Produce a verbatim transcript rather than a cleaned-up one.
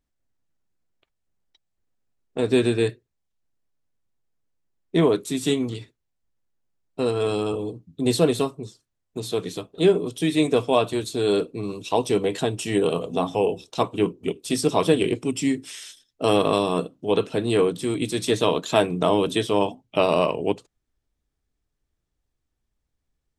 呃，对对对，因为我最近也，呃，你说你说你你说你说，因为我最近的话就是，嗯，好久没看剧了，然后他有有，其实好像有一部剧，呃，我的朋友就一直介绍我看，然后我就说，呃，我